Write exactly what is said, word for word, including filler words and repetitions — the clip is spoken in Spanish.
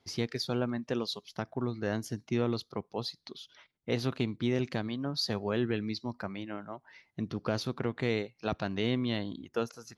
Decía que solamente los obstáculos le dan sentido a los propósitos. Eso que impide el camino se vuelve el mismo camino, ¿no? En tu caso, creo que la pandemia y, y todas estas